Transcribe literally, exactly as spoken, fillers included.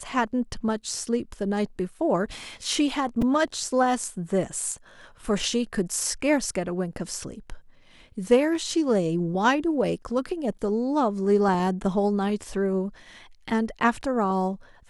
hadn't much sleep the night before, she had much less this, for she could scarce get a wink of sleep. There she lay wide awake, looking at the lovely lad the whole night through, and after all,